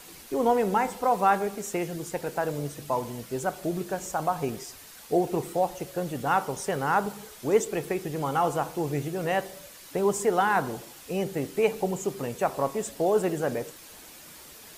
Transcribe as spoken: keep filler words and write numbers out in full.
E o nome mais provável é que seja do secretário municipal de Limpeza Pública, Sabá Reis. Outro forte candidato ao Senado, o ex-prefeito de Manaus, Arthur Virgílio Neto, tem oscilado entre ter como suplente a própria esposa, Elizabeth